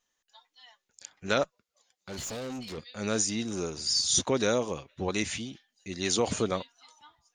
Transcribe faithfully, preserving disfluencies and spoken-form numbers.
Là, elle fonde un asile scolaire pour les filles et les orphelins.